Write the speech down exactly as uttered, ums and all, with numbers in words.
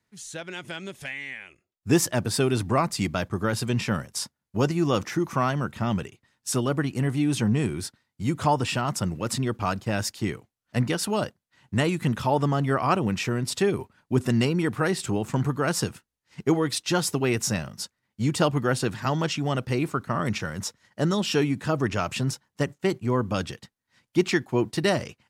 seven F M The Fan. This episode is brought to you by Progressive Insurance. Whether you love true crime or comedy, celebrity interviews or news, you call the shots on what's in your podcast queue. And guess what? Now you can call them on your auto insurance too with the Name Your Price tool from Progressive. It works just the way it sounds. You tell Progressive how much you want to pay for car insurance, and they'll show you coverage options that fit your budget. Get your quote today